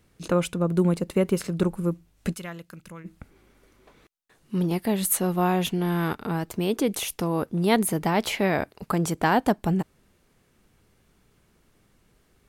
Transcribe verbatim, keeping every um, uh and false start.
для того, чтобы обдумать ответ, если вдруг вы потеряли контроль? Мне кажется, важно отметить, что нет задачи у кандидата понравиться.